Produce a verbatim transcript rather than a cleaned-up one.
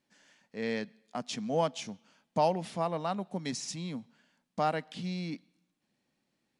é, a Timóteo, Paulo fala lá no comecinho para que